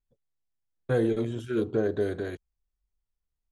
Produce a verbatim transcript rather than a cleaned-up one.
对，尤其是对对对，